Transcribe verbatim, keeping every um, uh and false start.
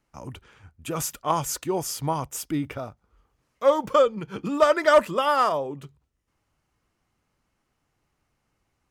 Just ask your smart speaker. Open! Learning out loud!